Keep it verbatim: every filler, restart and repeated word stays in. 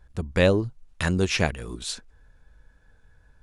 The Bell and the Shadows.